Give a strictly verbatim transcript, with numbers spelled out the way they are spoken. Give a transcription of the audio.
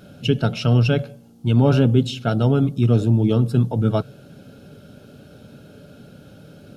czyta książek, nie może być świadomym i rozumującym obywatelem.